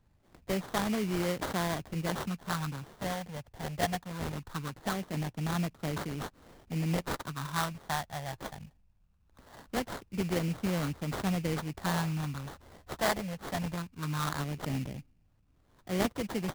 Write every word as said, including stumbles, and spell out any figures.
This final year saw a congressional calendar filled with pandemic-related public health and economic crises in the midst of a hard-fought election. Let's begin hearing from some of those retiring members, starting with Senator Lamar Alexander. Elected to the